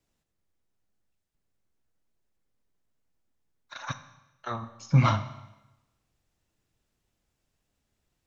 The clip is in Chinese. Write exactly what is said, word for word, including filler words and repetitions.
啊，是吗？